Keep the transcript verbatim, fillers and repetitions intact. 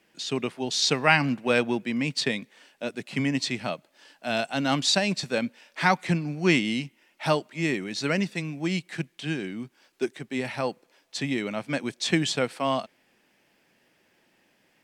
sort of will surround where we'll be meeting at the community hub. Uh, and I'm saying to them, how can we help you? Is there anything we could do that could be a help to you? And I've met with two so far.